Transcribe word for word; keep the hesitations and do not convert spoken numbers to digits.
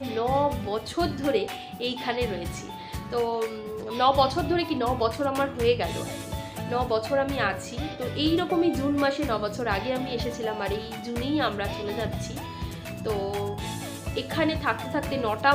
ন বছর ধরে এইখানে রয়েছি। তো ন বছর ধরে কি ন বছর আমার হয়ে গেল, ন বছর আমি আছি। তো এই রকমই জুন মাসে ন বছর আগে আমি এসেছিলাম, আর এই জুনেই আমরা চলে যাচ্ছি। তো এখানে থাকতে থাকতে নটা